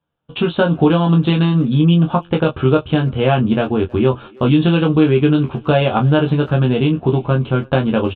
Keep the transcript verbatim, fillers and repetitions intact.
출산 고령화 문제는 이민 확대가 불가피한 대안이라고 했고요. 어, 윤석열 정부의 외교는 국가의 앞날을 생각하며 내린 고독한 결단이라고